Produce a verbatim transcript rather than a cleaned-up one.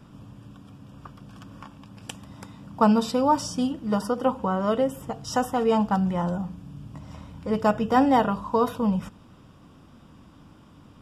Cuando llegó allí, los otros jugadores ya se habían cambiado. El capitán le arrojó su uniforme.